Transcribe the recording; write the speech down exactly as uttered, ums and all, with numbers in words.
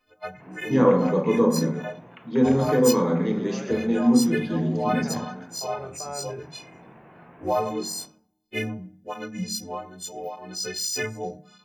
Miałem go podobnego. Jeden ofiarowałem niegdyś pewnej młodziutkiej Litwince.